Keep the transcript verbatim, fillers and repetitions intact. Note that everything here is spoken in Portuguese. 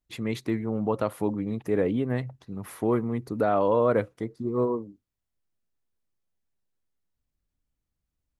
Recentemente teve um Botafogo e Inter aí, né? Que não foi muito da hora. O que que houve?